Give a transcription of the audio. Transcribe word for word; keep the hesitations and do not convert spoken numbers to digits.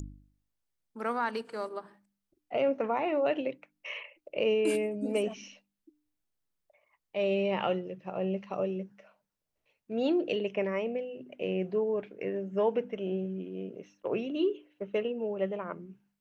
برافو عليكي والله. ايوه متابعايا بقول لك. إيه ماشي. إيه هقول لك هقول لك هقول لك مين اللي كان عامل إيه دور الضابط الإسرائيلي في فيلم ولاد العم؟